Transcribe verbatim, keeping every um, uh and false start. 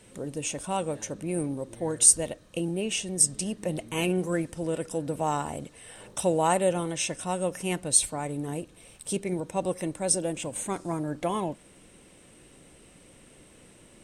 The Chicago Tribune reports that a nation's deep and angry political divide collided on a Chicago campus Friday night, keeping Republican presidential frontrunner Donald